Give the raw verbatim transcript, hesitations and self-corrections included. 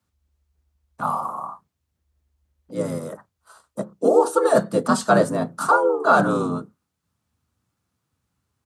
ああ。いやいやいや。え、オーストラリアって確かあれですね、カンガルー